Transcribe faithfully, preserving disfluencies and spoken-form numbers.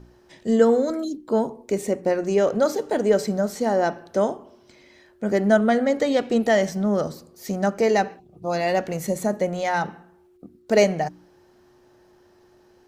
Lo único que se perdió, no se perdió, sino se adaptó, porque normalmente ella pinta desnudos, sino que la, bueno, la princesa tenía prendas.